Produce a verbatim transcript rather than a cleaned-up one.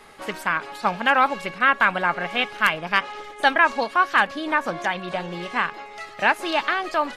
สองพันห้าร้อยหกสิบห้าตามเวลาประเทศไทยนะคะสำหรับหัวข้อข่าวที่น่าสนใจมีดังนี้ค่ะรัสเซียอ้างโจม